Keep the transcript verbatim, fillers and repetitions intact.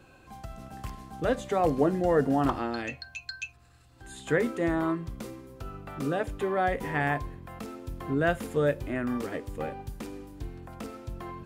Let's draw one more iguana eye. Straight down, left to right hat, left foot and right foot.